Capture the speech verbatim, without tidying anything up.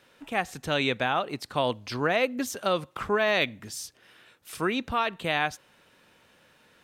podcast to tell you about. It's called Dregs of Craigs. Free podcast.